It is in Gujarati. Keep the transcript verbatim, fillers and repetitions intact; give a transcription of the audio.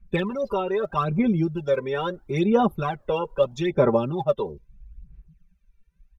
તેમનું કાર્ય કારગિલ યુદ્ધ દરમિયાન એરિયા ફ્લેટ ટોપ કબજે કરવાનું હતું.